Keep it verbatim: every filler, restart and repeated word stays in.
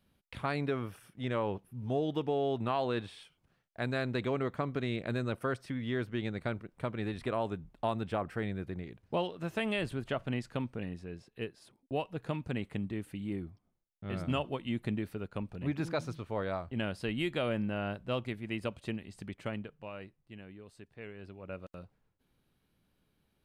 kind of, you know, moldable knowledge, and then they go into a company, and then the first two years being in the com- company, they just get all the on-the-job training that they need. Well, the thing is with Japanese companies is it's what the company can do for you. It's uh, not what you can do for the company. We've discussed this before, yeah. You know, so you go in there, they'll give you these opportunities to be trained up by, you know, your superiors or whatever.